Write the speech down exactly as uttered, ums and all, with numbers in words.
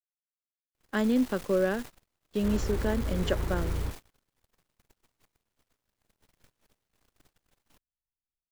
Onion Pakora, Jingisukan and Jokbal.